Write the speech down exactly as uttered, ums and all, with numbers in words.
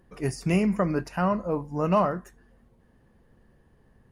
It's named from the town of Lanark.